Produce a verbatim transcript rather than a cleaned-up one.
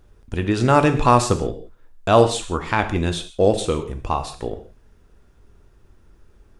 But it is not impossible, else were happiness also impossible.